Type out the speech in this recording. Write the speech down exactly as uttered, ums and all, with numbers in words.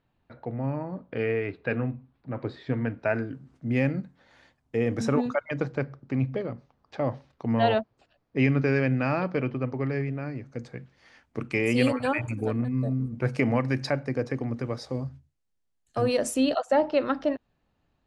cómodo, eh, está en un- una posición mental bien, eh, empezar a Ujú, buscar mientras te, tenés pega. Chao. Como claro. ellos no te deben nada, pero tú tampoco le debes nada a ellos, ¿cachai? Porque ellos no Sí, van a no, tener totalmente. ningún resquemor de echarte, ¿cachai? Como te pasó. En- Obvio, sí, o sea, es que más que